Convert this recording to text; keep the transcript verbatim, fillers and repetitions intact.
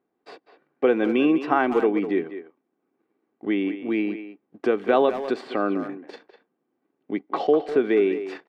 But in the meantime, what do we do? We, we develop discernment. We cultivate